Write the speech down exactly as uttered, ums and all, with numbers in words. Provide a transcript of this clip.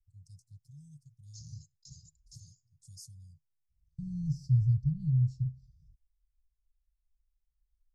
contato com a clínica para te acionar. Isso, exatamente.